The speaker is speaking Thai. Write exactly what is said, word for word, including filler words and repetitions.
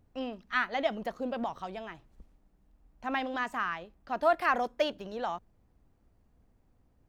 อืมอ่ะแล้วเดี๋ยวมึงจะขึ้นไปบอกเขายังไงทำไมมึงมาสายขอโทษค่ะรถติดอย่างนี้เหรอ